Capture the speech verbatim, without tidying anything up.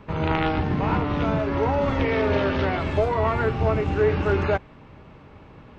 Final side, rolling air aircraft, four hundred twenty-three percent.